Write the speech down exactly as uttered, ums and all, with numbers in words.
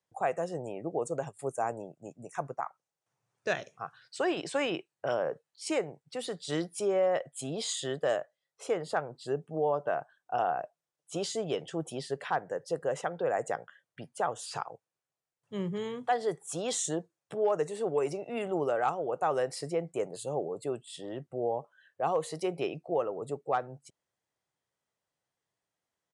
快，但是你如果做的很复杂，你你你看不到。对啊，所以所以呃，线就是直接即时的线上直播的呃，即时演出即时看的这个相对来讲比较少。嗯哼，但是即时播的就是我已经预录了，然后我到了时间点的时候我就直播，然后时间点一过了我就关机。